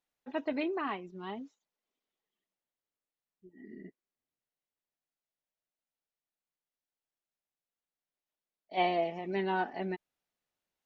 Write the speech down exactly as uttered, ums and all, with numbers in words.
Dá pra ter bem mais, mas. É, é menor, é